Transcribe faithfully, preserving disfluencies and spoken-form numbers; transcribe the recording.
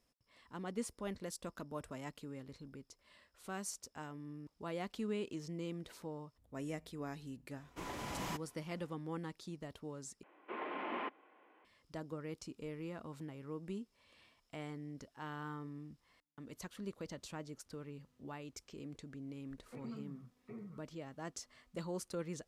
Um, at this point, let's talk about Wayaki Way a little bit. First, um, Wayaki Way is named for Wayaki wa Higa. He was the head of a monarchy that was in the Dagoretti area of Nairobi. And um, um, it's actually quite a tragic story why it came to be named for him. But yeah, that the whole story is